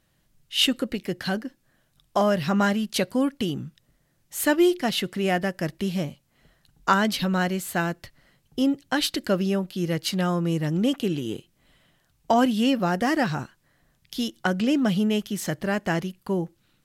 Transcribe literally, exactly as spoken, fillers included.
शुकपिक खग और हमारी चकोर टीम सभी का शुक्रिया अदा करती है आज हमारे साथ इन अष्टकवियों की रचनाओं में रंगने के लिए, और ये वादा रहा कि अगले महीने की सत्रह तारीख को